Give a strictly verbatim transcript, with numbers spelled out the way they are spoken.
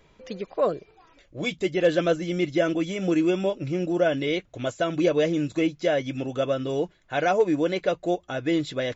igikoni. Witegereje amazi y'imiryango yimuriwemo nk'ingurane ku masambu yabo yahinzwe y'icyayi mu Rugabano, hari aho biboneka ko abenshi baya